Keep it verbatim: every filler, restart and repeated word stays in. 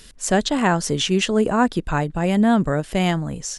Such a house is usually occupied by a number of families.